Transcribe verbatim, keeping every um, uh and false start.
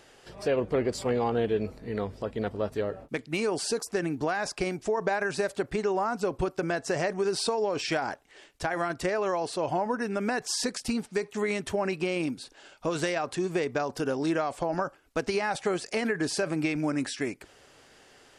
was able to put a good swing on it and, you know, lucky enough to left the arc. McNeil's sixth inning blast came four batters after Pete Alonso put the Mets ahead with a solo shot. Tyron Taylor also homered in the Mets' sixteenth victory in twenty games. Jose Altuve belted a leadoff homer, but the Astros ended a seven-game winning streak.